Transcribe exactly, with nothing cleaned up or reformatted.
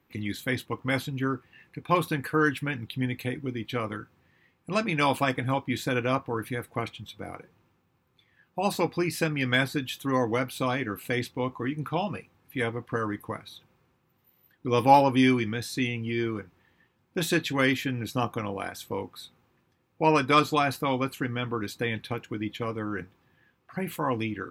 You can use Facebook Messenger to post encouragement and communicate with each other. And let me know if I can help you set it up or if you have questions about it. Also, please send me a message through our website or Facebook, or you can call me if you have a prayer request. We love all of you. We miss seeing you. And this situation is not going to last, folks. While it does last, though, let's remember to stay in touch with each other and pray for our leader.